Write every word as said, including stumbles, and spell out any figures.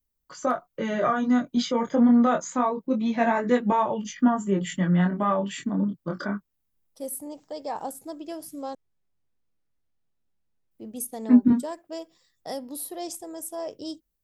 Kısa e, aynı iş ortamında sağlıklı bir herhalde bağ oluşmaz diye düşünüyorum. Yani bağ oluşmalı mutlaka. Kesinlikle, ya aslında biliyorsun ben bir, bir sene Hı hı, olacak ve e, bu süreçte mesela ilk